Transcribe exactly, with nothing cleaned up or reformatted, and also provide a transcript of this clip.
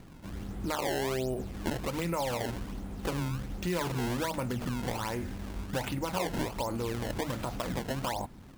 เราจะไม่รอจนที่เรารู้ว่ามันเป็นคุณร้ายบอกคิดว่าถ้าออกตัวก่อนเลยก็เหมือนตัดไปตกต้นต่อ